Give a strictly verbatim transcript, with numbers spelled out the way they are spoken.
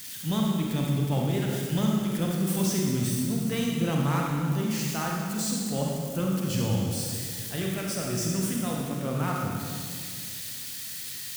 Mando de campo do Palmeiras, mando de campo do Força-Luz. Não tem gramado, não tem estádio que suporte tantos jogos. Aí eu quero saber se no final do campeonato